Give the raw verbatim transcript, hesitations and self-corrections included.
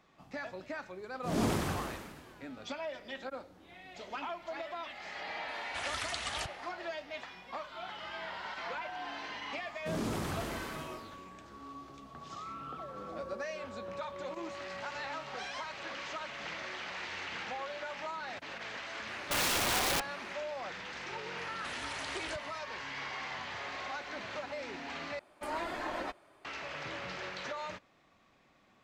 Careful, careful, you never know what's behind. In the... Shall I open it? No, no. So one, open the box! Good to open it. Oh. Right, here goes. Uh, the names of Doctor Who's and their helpers, Patrick Troughton, Maureen O'Brien, Sam Ford, Peter Webbing, Michael Crane,